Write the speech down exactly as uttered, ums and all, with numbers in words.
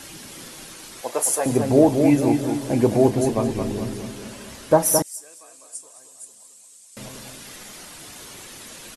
Und das ist ein Gebot Jesu, ein Gebot des Evangeliums. Das